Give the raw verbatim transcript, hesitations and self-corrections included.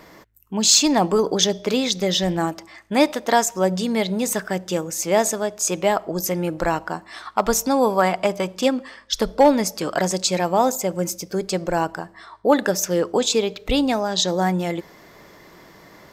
Мужчина был уже трижды женат. На этот раз Владимир не захотел связывать себя узами брака, обосновывая это тем, что полностью разочаровался в институте брака. Ольга, в свою очередь, приняла желание